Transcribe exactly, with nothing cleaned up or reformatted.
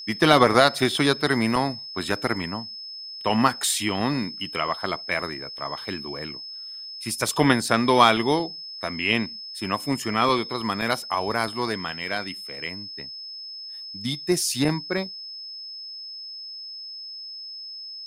Dite la verdad, si eso ya terminó, pues ya terminó. Toma acción y trabaja la pérdida, trabaja el duelo. Si estás comenzando algo, también. Si no ha funcionado de otras maneras, ahora hazlo de manera diferente. Dite siempre